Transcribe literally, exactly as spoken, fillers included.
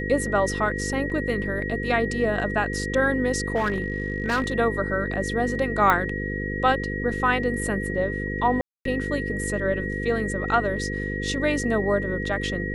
Isabel's heart sank within her at the idea of that stern Miss Corny mounted over her as resident guard, but, refined and sensitive, almost painfully considerate of the feelings of others, she raised no word of objection.